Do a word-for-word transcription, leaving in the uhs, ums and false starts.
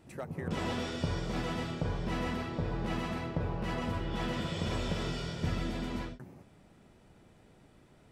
truck here.